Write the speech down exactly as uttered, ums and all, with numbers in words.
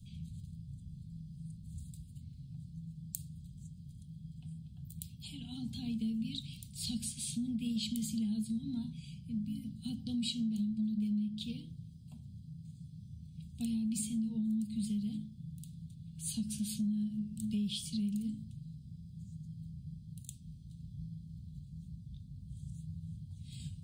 Her altı ayda bir saksısının değişmesi lazım ama atlamışım ben bunu demek ki. Bayağı bir sene olmak üzere saksısını değiştireli.